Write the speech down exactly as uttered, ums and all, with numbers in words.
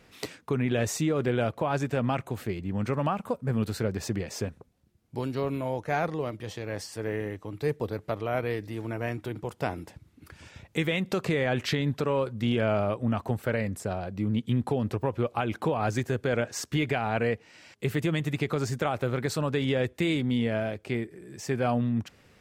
con il C E O del Coasit, Marco Fedi. Buongiorno Marco, benvenuto su Radio S B S. Buongiorno Carlo, è un piacere essere con te e poter parlare di un evento importante. Evento che è al centro di uh, una conferenza, di un incontro proprio al Coasit per spiegare effettivamente di che cosa si tratta, perché sono dei uh, temi uh, che se da un